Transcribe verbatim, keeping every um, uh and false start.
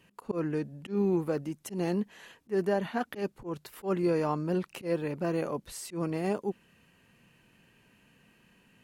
کل دو و دیتنن در حق پورتفولیو یا ملک ربر اپسیونه و